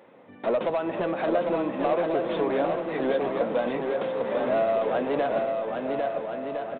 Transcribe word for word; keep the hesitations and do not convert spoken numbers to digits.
هلا طبعا احنا محلاتنا معروفه في سوريا، حلويات الكباني، وعندنا وعندنا وعندنا